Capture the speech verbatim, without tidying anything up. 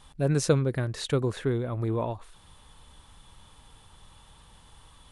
Then the sun began to struggle through and we were off.